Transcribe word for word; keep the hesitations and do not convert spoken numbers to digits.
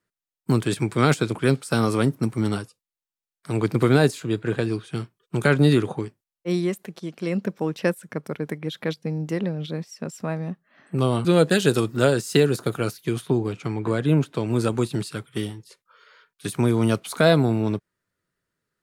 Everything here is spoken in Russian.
Ну, то есть мы понимаем, что этому клиенту постоянно звонить и напоминать. Он говорит, напоминайте, чтобы я приходил, все. Он каждую неделю ходит. И есть такие клиенты, получается, которые, ты говоришь, каждую неделю уже все с вами. Да. Ну, опять же, это вот, да, сервис как раз-таки услуга, о чем мы говорим, что мы заботимся о клиенте. То есть мы его не отпускаем ему